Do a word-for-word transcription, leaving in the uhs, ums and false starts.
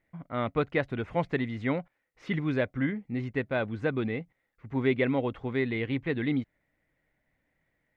un podcast de France Télévisions. S'il vous a plu, n'hésitez pas à vous abonner. Vous pouvez également retrouver les replays de l'émission.